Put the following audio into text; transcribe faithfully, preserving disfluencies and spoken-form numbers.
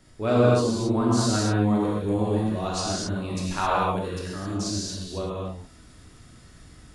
Well, it's on one side more the goal we've lost, not only its power, but its common sense as well.